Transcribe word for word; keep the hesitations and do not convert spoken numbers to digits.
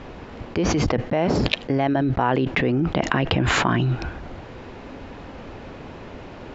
This is the best lemon barley drink that I can find.